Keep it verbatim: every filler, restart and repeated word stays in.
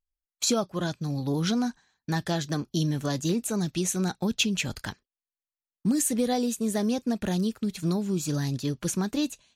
Все аккуратно уложено, на каждом имя владельца написано очень четко. Мы собирались незаметно проникнуть в Новую Зеландию, посмотреть,